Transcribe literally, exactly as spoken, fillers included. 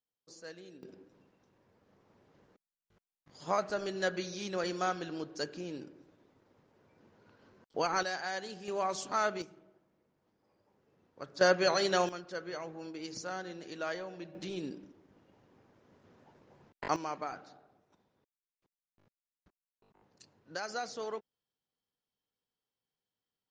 المرسلين خاتم النبيين وإمام المتقين وعلى آله وأصحابه والتابعين ومن تبعهم بإحسان إلى يوم الدين. أما بعد، daza soro